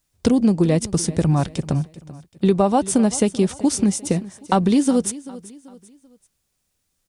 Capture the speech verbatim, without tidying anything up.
Трудно гулять по супермаркетам, любоваться на всякие вкусности, облизываться.